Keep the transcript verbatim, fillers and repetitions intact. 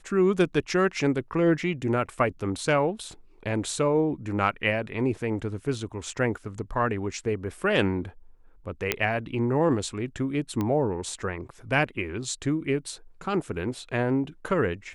True that the church and the clergy do not fight themselves, and so do not add anything to the physical strength of the party which they befriend, but they add enormously to its moral strength, that is, to its confidence and courage.